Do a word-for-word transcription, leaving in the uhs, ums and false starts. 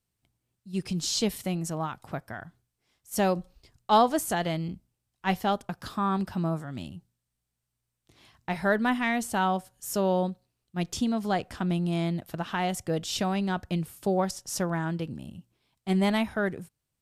you can shift things a lot quicker. So all of a sudden, I felt a calm come over me. I heard my higher self, soul, my team of light coming in for the highest good, showing up in force surrounding me. And then I heard